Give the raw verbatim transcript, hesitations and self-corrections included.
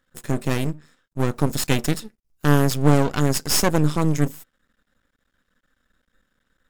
of cocaine were confiscated, as well as seven hundred